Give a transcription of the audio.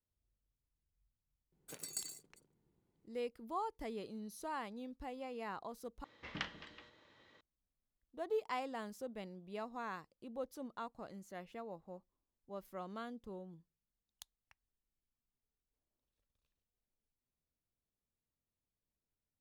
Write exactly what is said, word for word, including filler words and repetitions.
Lake Volta yɛ nsu a nyimpa yɛe a ɔso pa. Dodi Island so bɛn bea hɔ a ibotum akɔ nsrahwɛ wɔ hɔ wɔ Frɔmantɔ mu.